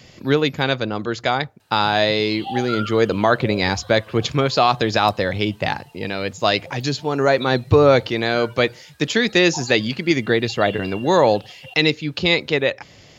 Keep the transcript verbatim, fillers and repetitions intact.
really kind of a numbers guy. I really enjoy the marketing aspect, which most authors out there hate that. You know, it's like, I just want to write my book, you know, but the truth is, is that you could be the greatest writer in the world. And if you can't get it